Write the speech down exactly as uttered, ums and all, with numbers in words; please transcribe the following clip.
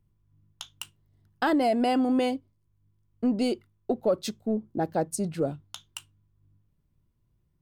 A na-eme emume ndị ụkọchukwu na Cathedral.